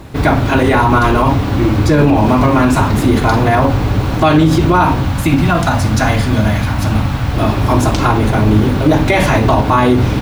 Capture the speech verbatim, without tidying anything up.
กับภรรยามาเนาะเจอหมอมาประมาณ สามถึงสี่ ครั้งแล้วตอนนี้คิดว่าสิ่งที่เราตัดสินใจคืออะไรครับสำหรับความสัมพันธ์ในครั้งนี้เราอยากแก้ไขต่อไป